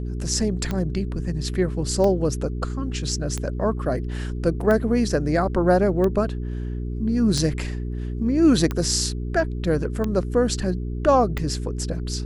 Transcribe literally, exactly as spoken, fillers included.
At the same time, deep within his fearful soul was the consciousness that Arkwright, the Gregories, and the operetta were but music, music, the spectre that from the first had dogged his footsteps.